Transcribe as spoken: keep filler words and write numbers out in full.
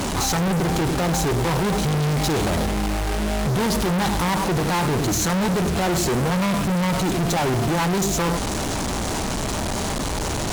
समुद्र के तल से बहुत ही नीचे है। दोस्तों, मैं आपको बता दूं कि समुद्र तल से मोना पूना की ऊंचाई बयालीस सौ